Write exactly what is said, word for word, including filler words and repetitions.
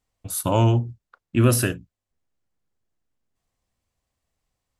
sol. E você?